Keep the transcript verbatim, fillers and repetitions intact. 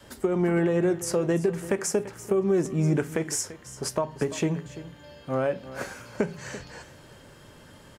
Firmware related, so they did fix it. Firmware is easy to fix, so stop bitching, alright?